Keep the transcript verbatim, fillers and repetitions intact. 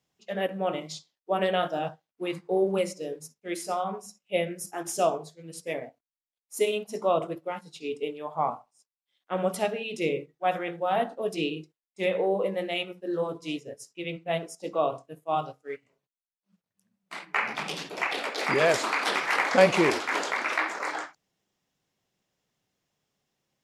and admonish one another with all wisdoms through psalms, hymns, and songs from the Spirit, singing to God with gratitude in your hearts. And whatever you do, whether in word or deed, do it all in the name of the Lord Jesus, giving thanks to God the Father through him. Yes, thank you.